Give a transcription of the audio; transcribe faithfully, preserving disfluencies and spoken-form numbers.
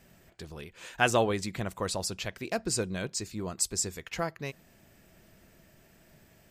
Actively. As always, you can of course also check the episode notes if you want specific track names.